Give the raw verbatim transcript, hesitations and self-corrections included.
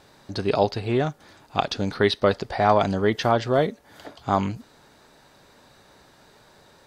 into the alter here uh, to increase both the power and the recharge rate. Um,